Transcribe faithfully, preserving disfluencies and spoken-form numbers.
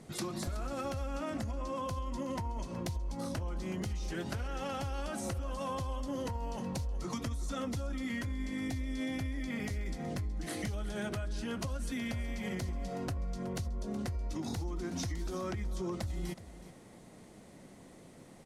تو تنهامو خالی میشه دستامو بگو دوستم داری بی خیال بچه بازی تو خودت چی داری تو دی